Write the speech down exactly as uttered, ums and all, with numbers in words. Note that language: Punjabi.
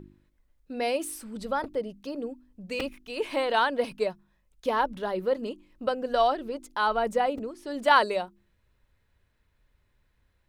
ਮੈਂ ਇਸ ਸੂਝਵਾਨ ਤਰੀਕੇ ਨੂੰ ਦੇਖ ਕੇ ਹੈਰਾਨ ਰਹਿ ਗਿਆ! ਕੈਬ ਡਰਾਈਵਰ ਨੇ ਬੰਗਲੌਰ ਵਿੱਚ ਆਵਾਜਾਈ ਨੂੰ ਸੁਲਝਾ ਲਿਆ!